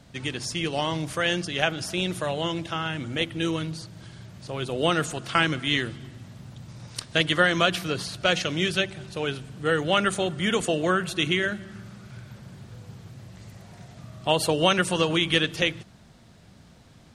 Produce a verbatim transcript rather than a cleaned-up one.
You get to see long friends that you haven't seen for a long time and make new ones. It's always a wonderful time of year. Thank you very much for the special music. It's always very wonderful, beautiful words to hear. Also wonderful that we get to take